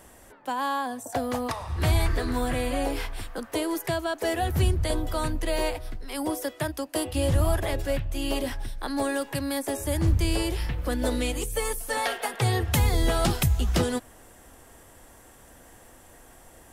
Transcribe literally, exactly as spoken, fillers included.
Paso, me enamoré, no te buscaba pero al fin te encontré. Me gusta tanto que quiero repetir, amo lo que me hace sentir. Cuando me dices suéltate el pelo y con un